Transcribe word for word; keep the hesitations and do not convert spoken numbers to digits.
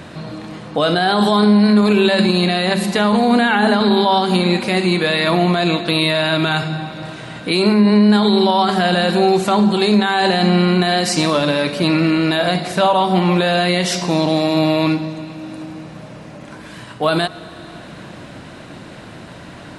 وما ظن الذين يفترون على الله الكذب يوم القيامة إن الله لذو فضل على الناس ولكن أكثرهم لا يشكرون. وما